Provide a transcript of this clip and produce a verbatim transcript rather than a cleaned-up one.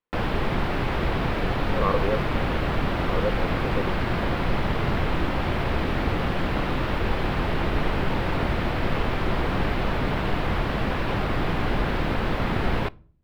العربيات العربيات